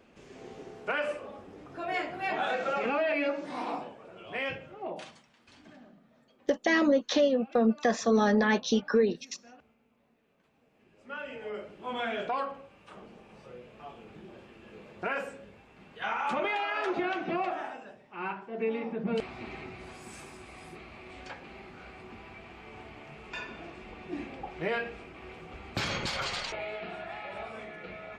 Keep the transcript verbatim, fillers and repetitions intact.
Tess! Kom igen, kom igen! Hela vägen! Ner! The family came from Thessaloniki, Greece. Start! Press! Kom igen, kämpa! Ah, det blir lite för... Ner!